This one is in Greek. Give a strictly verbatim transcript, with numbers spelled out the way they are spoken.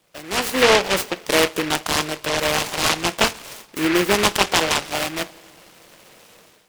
Ένας λόγος που πρέπει να κάνετε ωραία γράμματα είναι για να καταλαβαίνετε